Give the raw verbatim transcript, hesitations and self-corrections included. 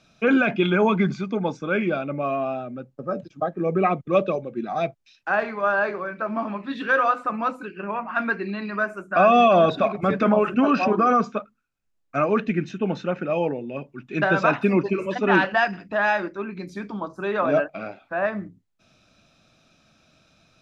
قال لك اللي هو جنسيته مصريه، انا ما ما اتفقتش معاك اللي هو بيلعب دلوقتي او ما بيلعبش. ايوه ايوه، انت ما ما فيش غيره اصلا مصري غير هو محمد النني بس، استعنت انت اه ماشي طب ما انت جنسيته ما مصريه قلتوش، وده خالص. انا است... انا قلت جنسيته مصريه في الاول والله، قلت انت انت انا سالتني بحسب قلت لي بتسالني على مصري. اللاعب بتاعي بتقول لي جنسيته مصريه ولا لا. لا، فاهم؟